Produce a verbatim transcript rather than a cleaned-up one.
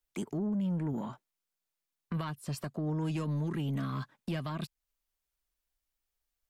asetti uunin luo. Vatsasta kuului jo murinaa ja vars